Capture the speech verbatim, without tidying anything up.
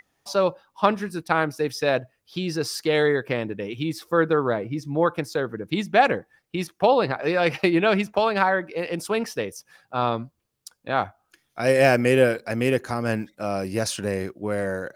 Also, hundreds of times they've said he's a scarier candidate. He's further right. He's more conservative. He's better. He's polling, like, you know, he's polling higher in, in swing states. Um, yeah. I, I made a, I made a comment uh, yesterday where